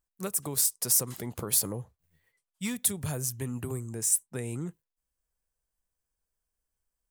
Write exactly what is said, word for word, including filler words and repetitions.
let's go s- to something personal. YouTube has been doing this thing